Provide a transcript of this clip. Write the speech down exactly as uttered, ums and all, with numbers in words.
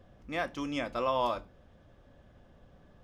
เนี่ยจูเนียร์ตลอด